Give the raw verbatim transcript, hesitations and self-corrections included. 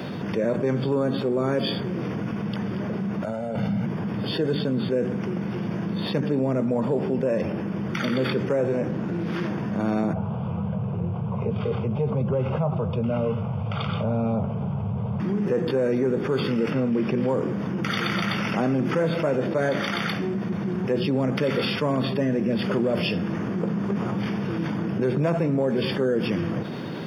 to help influence the lives of citizens that simply want a more hopeful day. And Mister President, uh, it, it, it gives me great comfort to know uh, that uh, you're the person with whom we can work. I'm impressed by the fact that you want to take a strong stand against corruption. There's nothing more discouraging